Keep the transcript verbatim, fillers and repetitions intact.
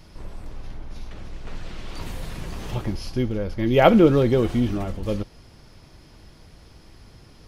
Fucking stupid ass game. Yeah, I've been doing really good with fusion rifles. I've